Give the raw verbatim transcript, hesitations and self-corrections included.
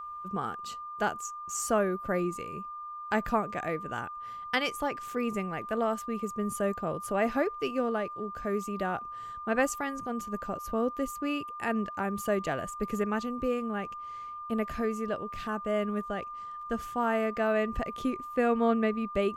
of March. That's so crazy. I can't get over that. And it's like freezing. Like the last week has been so cold. So I hope that you're like all cozied up. My best friend's gone to the Cotswold this week and I'm so jealous because imagine being like in a cozy little cabin with like the fire going, put a cute film on, maybe bake